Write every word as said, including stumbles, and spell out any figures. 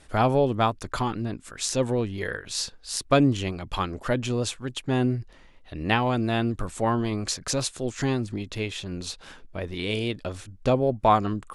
traveled about the continent for several years, sponging upon credulous rich men, and now and then performing successful transmutations by the aid of double-bottomed